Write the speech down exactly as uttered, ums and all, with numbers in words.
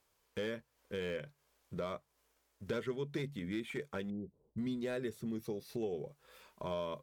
э, э, да. Даже вот эти вещи, они меняли смысл слова.